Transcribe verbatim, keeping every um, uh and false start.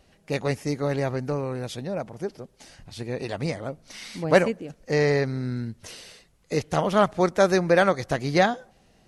que coincidí con Elías Bendodo y la señora, por cierto. Así que, y la mía, claro. Buen bueno, sitio. Eh, estamos a las puertas de un verano que está aquí ya,